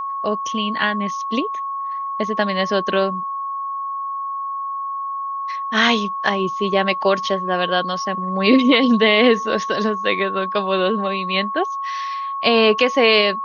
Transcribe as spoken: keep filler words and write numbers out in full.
o Clean and Split. Ese también es otro. Ay, ay, sí, ya me corchas, la verdad no sé muy bien de eso, solo sé que son como dos movimientos eh, que se